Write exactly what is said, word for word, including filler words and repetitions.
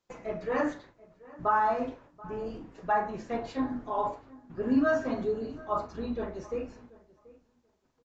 addressed by the by the section of grievous injury of three twenty-six,